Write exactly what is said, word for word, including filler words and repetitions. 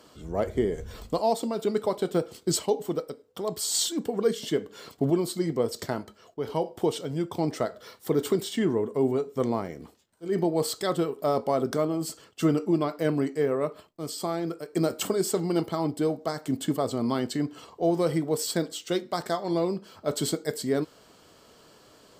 right here. Now, Arsenal manager Mikel Arteta is hopeful that the club's super relationship with William Saliba's camp will help push a new contract for the twenty-two-year-old over the line. Saliba was scouted uh, by the Gunners during the Unai Emery era and signed in a twenty-seven million pound deal back in two thousand nineteen, although he was sent straight back out on loan uh, to Saint Etienne.